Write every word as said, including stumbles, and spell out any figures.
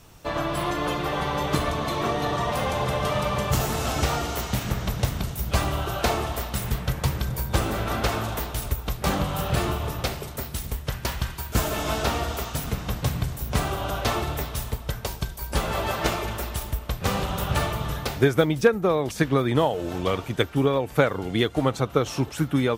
Des de mitjan del segle dinou, l'arquitectura del ferro havia començat a substituir